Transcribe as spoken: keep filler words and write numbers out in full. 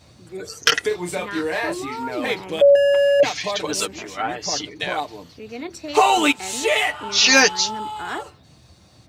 If it was up Not your ass, you'd know. Hey, but not part of the up your ass, you know. You're gonna take Holy shit! Shit! Them up,